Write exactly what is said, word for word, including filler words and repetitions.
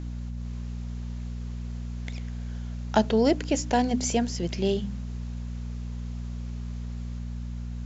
от улыбки станет всем светлей.